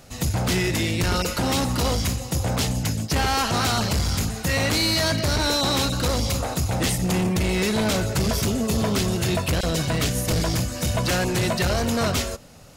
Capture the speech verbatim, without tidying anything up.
तेरी आंखों को चाहा है, तेरी अदाओं को, इसमें मेरा कसूर क्या है सनम, जाने जाना